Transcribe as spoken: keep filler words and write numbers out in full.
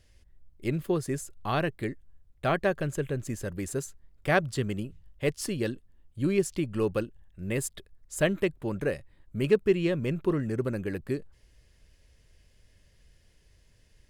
Infosys, Oracle, Tata கன்ஸல்டன்சி services, Capgemini, HCL, UST global, next, Suntek போன்ற மிகப்பெரிய மென்பொருள் நிறுவனங்களுக்கு